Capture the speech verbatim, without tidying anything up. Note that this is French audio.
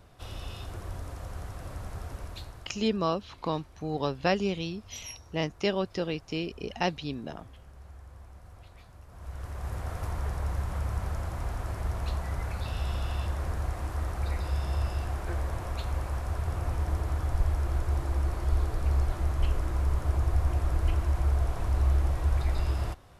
Klimov, comme pour Valérie, l'interautorité est abîme.